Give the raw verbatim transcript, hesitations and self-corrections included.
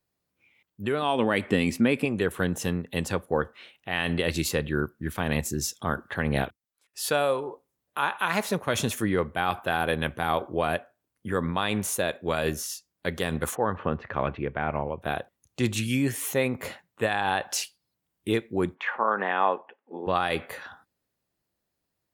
Doing all the right things, making difference, and and so forth. And as you said, your your finances aren't turning out. So I, I have some questions for you about that and about what your mindset was, again, before Influence Ecology, about all of that. Did you think that it would turn out like